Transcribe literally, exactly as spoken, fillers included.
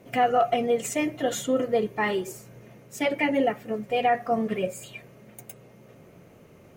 Ubicado en el centro-sur del país, cerca de la frontera con Grecia.